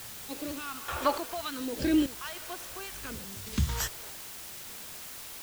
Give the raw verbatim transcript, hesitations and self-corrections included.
округам в окупованому Криму, а й по спискам.